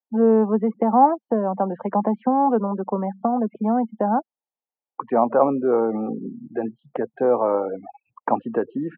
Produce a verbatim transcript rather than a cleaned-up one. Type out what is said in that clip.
de vos espérances euh, en termes de fréquentation, de nombre de commerçants, de clients, et cetera? Écoutez, en termes de, d'indicateurs euh, quantitatifs,